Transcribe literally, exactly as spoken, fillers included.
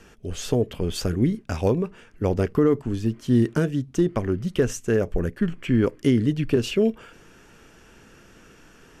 au Centre Saint-Louis, à Rome, lors d'un colloque où vous étiez invité par le Dicaster pour la culture et l'éducation.